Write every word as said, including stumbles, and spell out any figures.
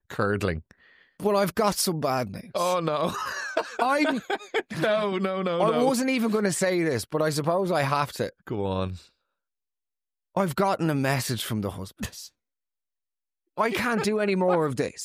curdling. Well, I've got some bad news. Oh, no. I'm... no, no, no, I no. wasn't even going to say this, but I suppose I have to. Go on. I've gotten a message from the husbands. I can't do any more of this.